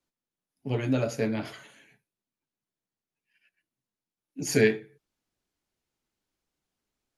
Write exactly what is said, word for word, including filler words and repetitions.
Volviendo a la cena. Sí.